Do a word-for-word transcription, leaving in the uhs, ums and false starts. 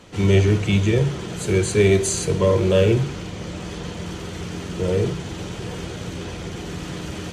measure कीजिए. So let's say it's about nine, right?